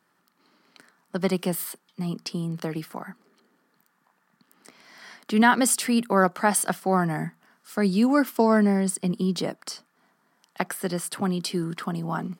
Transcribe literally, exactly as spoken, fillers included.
Leviticus nineteen thirty-four. Do not mistreat or oppress a foreigner, for you were foreigners in Egypt. Exodus twenty-two twenty-one.